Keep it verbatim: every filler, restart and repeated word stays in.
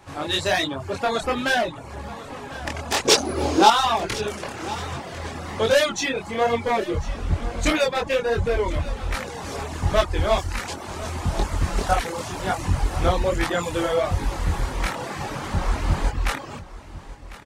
È un disegno. Questa questo è meglio. No! Potrei ucciderti, ma non voglio. Subito partire del zero uno. Vattene, no? Tanto lo uccidiamo. No, ora vediamo dove va.